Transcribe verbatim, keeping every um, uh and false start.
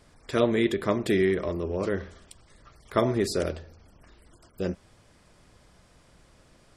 Tell me to come to you on the water. Come, he said. Then